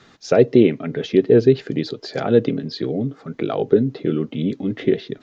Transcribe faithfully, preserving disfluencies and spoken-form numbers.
Seitdem engagiert er sich für die soziale Dimension von Glauben, Theologie und Kirche.